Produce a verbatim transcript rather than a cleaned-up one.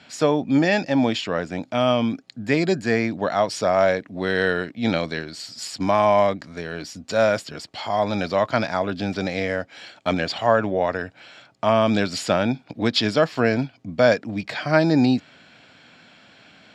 So men and moisturizing. Um, day to day, we're outside where, you know, there's smog, there's dust, there's pollen, there's all kind of allergens in the air. Um, there's hard water. Um, there's the sun, which is our friend, but we kind of need